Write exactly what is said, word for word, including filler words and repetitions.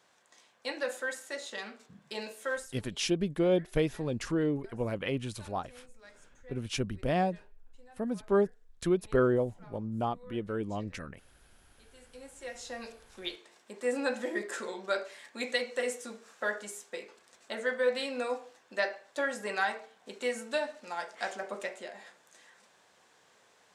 In the first session, in first if it should be good, faithful, and true, it will have ages of life. But if it should be bad, from its birth to its burial will not be a very long journey. It is initiation rite. It is not very cool, but we take days to participate. Everybody knows that Thursday night, it is the night at La Pocatière.